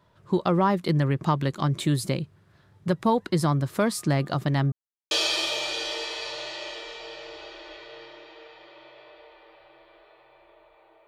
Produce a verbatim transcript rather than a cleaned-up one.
who arrived in the Republic on Tuesday. The Pope is on the first leg of an ambitious